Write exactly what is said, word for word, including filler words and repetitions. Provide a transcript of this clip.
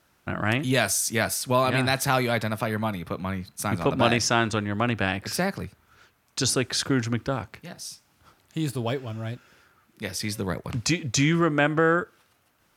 That right? Yes, yes. Well, I yeah. mean, that's how you identify your money. You put money signs you on the bag. You put money signs on your money bags. Exactly. Just like Scrooge McDuck. Yes. He's the white one, right? Yes, he's the right one. Do Do you remember